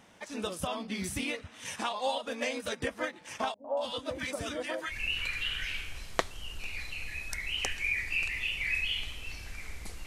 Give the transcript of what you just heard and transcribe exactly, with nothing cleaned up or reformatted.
Of some, do you see it? How all the names are different? How all the faces are different?